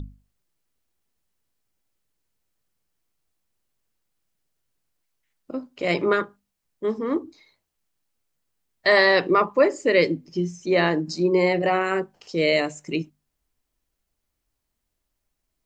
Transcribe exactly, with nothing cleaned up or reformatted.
Ok, ma, mhm. Eh, ma può essere che sia Ginevra che ha scritto...